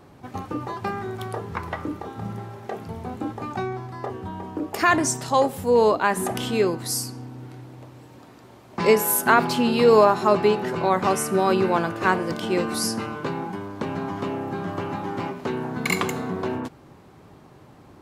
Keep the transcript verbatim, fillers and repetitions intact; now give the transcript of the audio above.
Cut this tofu as cubes. It's up to you how big or how small you want to cut the cubes.